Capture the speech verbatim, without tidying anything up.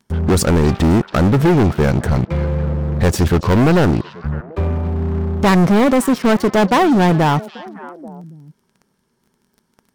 wie aus einer Idee eine Bewegung werden kann. Herzlich willkommen, Melanie. Danke, dass ich heute dabei sein darf.